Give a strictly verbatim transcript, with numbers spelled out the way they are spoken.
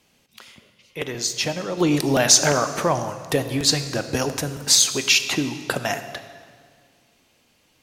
It is generally less error-prone than using the built-in switch to command.